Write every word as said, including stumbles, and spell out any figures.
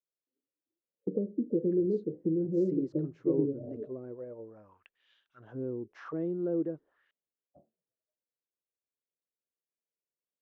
Seize control of the Nikolai Railroad and hurled trainloader